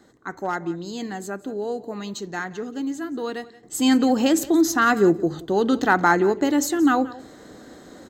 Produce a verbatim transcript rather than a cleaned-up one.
A Coab Minas atuou como entidade organizadora, sendo o responsável por todo o trabalho operacional